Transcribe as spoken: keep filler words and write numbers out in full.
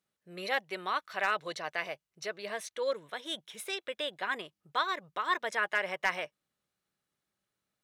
मेरा दिमाग खराब हो जाता है जब यह स्टोर वही घिसे पिटे गाने बार बार बजाता रहता है।